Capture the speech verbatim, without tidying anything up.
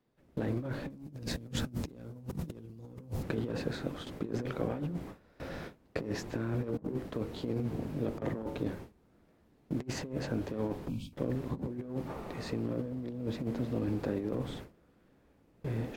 la imagen del señor Santiago y el moro que yace a los pies del caballo, que está de bulto aquí en la parroquia. Dice Santiago Apóstol, julio diecinueve, mil novecientos noventa y dos, eh,